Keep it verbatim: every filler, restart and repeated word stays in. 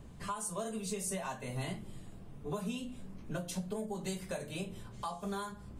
खास वर्ग विशेष से आते हैं, वही नक्षत्रों को देख करके अपना